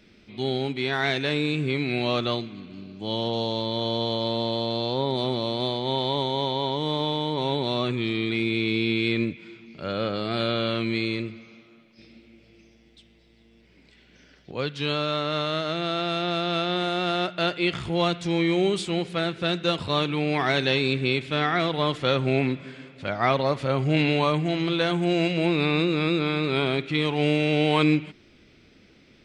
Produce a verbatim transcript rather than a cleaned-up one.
مغضوب عليهم ولا الضالين آمين. وجاء إخوة يوسف فدخلوا عليه فعرفهم فعرفهم وهم له منكرون.